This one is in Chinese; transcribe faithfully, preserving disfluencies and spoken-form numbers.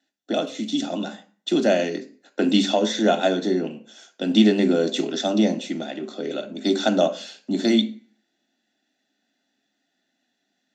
不要去机场买，就在本地超市啊，还有这种本地的那个酒的商店去买就可以了。你可以看到，你可以